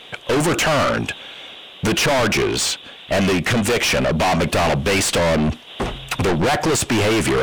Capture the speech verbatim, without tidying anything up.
overturned the charges and the conviction of Bob McDonald based on the reckless behavior